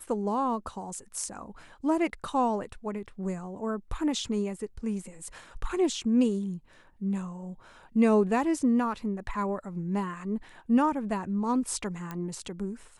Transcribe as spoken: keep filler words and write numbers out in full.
The law calls it so. Let it call it what it will, or punish me as it pleases. Punish me! No, no, that is not in the power of man, not of that monster man, Mister Booth.